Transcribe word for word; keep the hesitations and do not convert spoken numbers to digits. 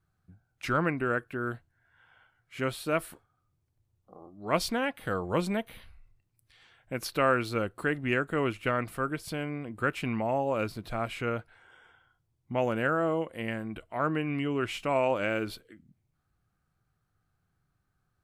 German director Josef Rusnak or Rusnik. It stars uh, Craig Bierko as John Ferguson, Gretchen Mol as Natasha Molinaro, and Armin Mueller-Stahl as